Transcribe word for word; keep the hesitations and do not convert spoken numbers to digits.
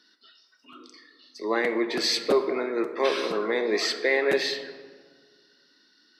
The languages spoken in the department are mainly Spanish,